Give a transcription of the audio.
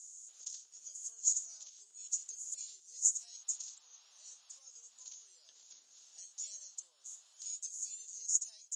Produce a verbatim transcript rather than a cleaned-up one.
In the first round, Luigi defeated his tag team partner and brother Mario. And Ganondorf, he defeated his tag